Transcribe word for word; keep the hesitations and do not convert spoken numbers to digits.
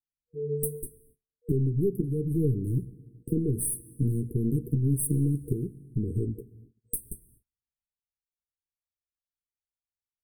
Omu byokurya byona Thomas naakunda kunyuisa amate muhogo.